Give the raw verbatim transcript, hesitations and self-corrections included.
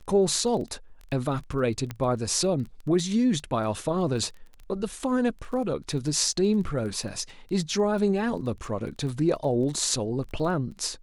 Coarse salt, evaporated by the sun, was used by our fathers, but the finer product of the steam process is driving out the product of the old solar plants.